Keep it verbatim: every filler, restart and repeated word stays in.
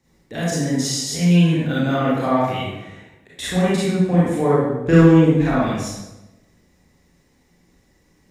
That's an insane amount of coffee. twenty-two point four billion pounds.